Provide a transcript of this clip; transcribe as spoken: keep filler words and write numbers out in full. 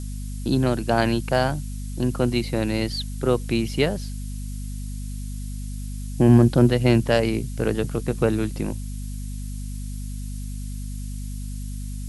inorgánica en condiciones propicias. Un montón de gente ahí, pero yo creo que fue el último.